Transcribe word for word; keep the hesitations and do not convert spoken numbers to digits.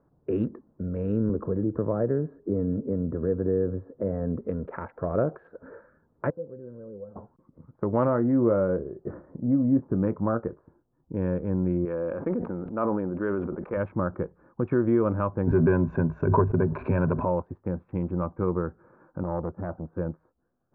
eight main liquidity providers in, in derivatives and in cash products. I think we're doing really well. So Juan, are you, uh, you used to make markets in, in the, uh, I think it's in, not only in the derivatives, but the cash market. What's your view on how things have been since, of course, the big Canada policy stance change in October and all that's happened since?